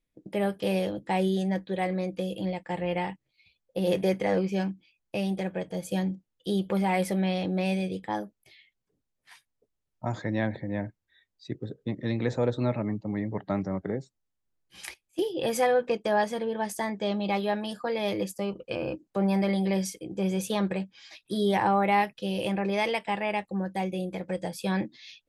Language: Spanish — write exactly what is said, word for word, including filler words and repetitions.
Creo que caí naturalmente en la carrera eh, de traducción e interpretación y pues a eso me, me he dedicado. Ah, genial, genial. Sí, pues i- el inglés ahora es una herramienta muy importante, ¿no crees? Sí, es algo que te va a servir bastante. Mira, yo a mi hijo le, le estoy eh, poniendo el inglés desde siempre y ahora que en realidad la carrera como tal de interpretación